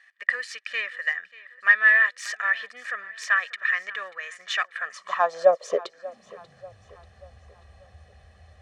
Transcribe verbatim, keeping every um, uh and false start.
The coast is clear for them. My Marats are hidden from sight behind the doorways and shop fronts of the houses opposite.